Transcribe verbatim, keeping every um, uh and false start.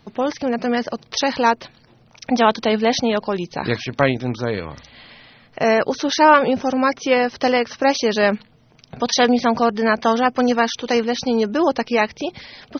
polskim, natomiast od trzech lat działa tutaj w Lesznie i okolicach. Jak się pani tym zajęła? Usłyszałam informację w Teleekspresie, że potrzebni są koordynatorzy, a ponieważ tutaj w Lesznie nie było takiej akcji,